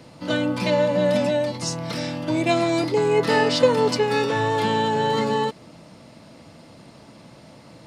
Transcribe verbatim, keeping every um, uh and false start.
blankets. We don't need their shelter now.